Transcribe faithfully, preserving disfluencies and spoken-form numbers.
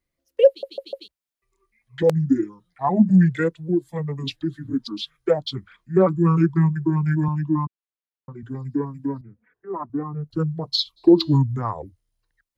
Spiffy. Gummy bear, how do we get more fun of the Spiffy pictures? That's it. Yeah, Granny, Granny, Granny, Granny, Granny, Granny, Granny, Granny. Yeah, Granny, ten months. Go to him now.